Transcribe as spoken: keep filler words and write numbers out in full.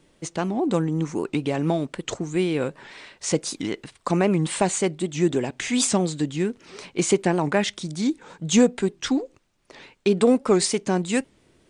Testament. Dans le Nouveau également, on peut trouver euh, cette, quand même une facette de Dieu, de la puissance de Dieu. Et c'est un langage qui dit « Dieu peut tout ». Et donc, euh, c'est un Dieu